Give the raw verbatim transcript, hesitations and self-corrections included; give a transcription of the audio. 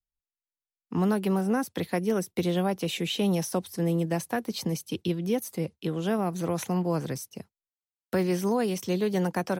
Многим из нас приходилось переживать ощущение собственной недостаточности и в детстве, и уже во взрослом возрасте. Повезло, если люди, на которых